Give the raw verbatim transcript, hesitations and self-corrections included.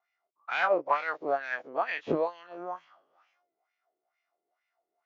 I have a butterfly knife. Why are you chewing on it?